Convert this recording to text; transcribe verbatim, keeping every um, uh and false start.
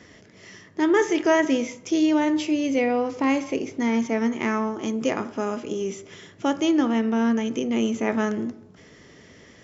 number sequence is T one three zero five six nine seven L and date of birth is fourteen November nineteen twenty seven